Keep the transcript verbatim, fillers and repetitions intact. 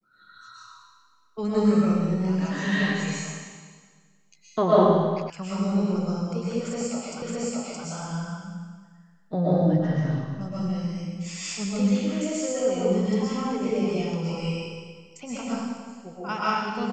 너는 약간 그런 게 없었어? 어, 경복궁은 티켓을 수 없잖아. 어, 맞아서. 그러면은 원 티켓을 오는 사람들에 대한 너의 생각? 뭐, 아, 이건